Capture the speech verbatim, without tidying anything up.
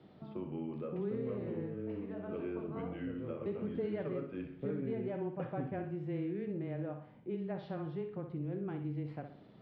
Oui. Écoutez, il y avait, je veux dire, il y a mon papa qui en disait une, mais alors, il l'a changé continuellement. Il disait ça.